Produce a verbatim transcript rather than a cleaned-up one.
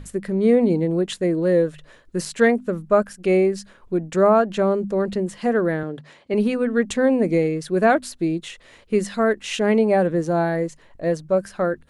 the communion in which they lived. The strength of Buck's gaze would draw John Thornton's head around, and he would return the gaze without speech, his heart shining out of his eyes as Buck's heart